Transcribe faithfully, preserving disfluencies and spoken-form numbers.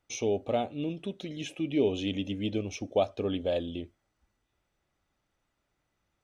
Sopra, non tutti gli studiosi li dividono su quattro livelli.